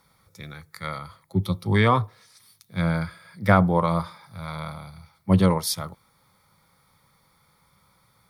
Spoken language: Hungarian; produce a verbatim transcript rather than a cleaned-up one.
kutatója. Gábor a Magyarországon